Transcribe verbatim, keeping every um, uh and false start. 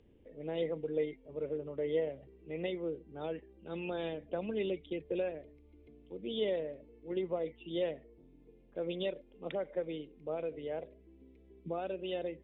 விநாயகம் பிள்ளை அவர்களுடைய நினைவு நாள். நம்ம தமிழ் இலக்கியத்துல புதிய ஒளிபாய்ச்சிய கவிஞர் மகாகவி பாரதியார். பாரதியாரை